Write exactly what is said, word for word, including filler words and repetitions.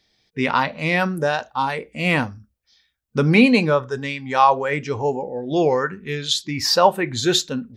The I am that I am. The meaning of the name Yahweh, Jehovah, or Lord is the self-existent